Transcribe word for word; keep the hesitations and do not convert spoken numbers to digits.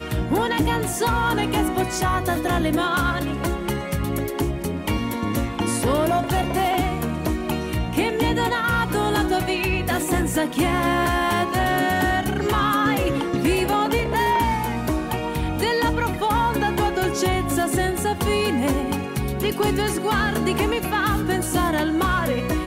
Una canzone che è sbocciata tra le mani, solo per te, che mi hai donato la tua vita senza chieder mai. Vivo di te, della profonda tua dolcezza senza fine, di quei tuoi sguardi che mi fanno pensare al mare,